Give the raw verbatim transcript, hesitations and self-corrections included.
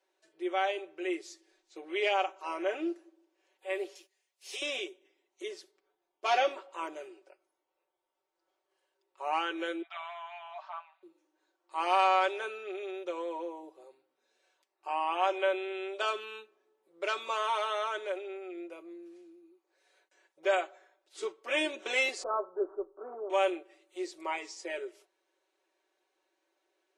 divine bliss. So we are Anand and he is Param Ananda. Anandoham, Anandoham, Anandam, Brahmanandam. The supreme bliss of the Supreme One is myself.